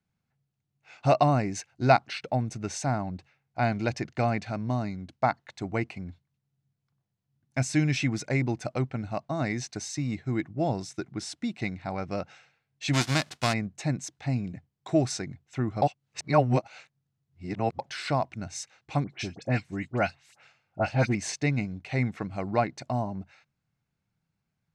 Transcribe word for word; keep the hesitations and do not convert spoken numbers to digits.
Her eyes latched onto the sound and let it guide her mind back to waking. As soon as she was able to open her eyes to see who it was that was speaking, however, she was met by intense pain coursing through her sharpness punctured every breath. A heavy stinging came from her right arm.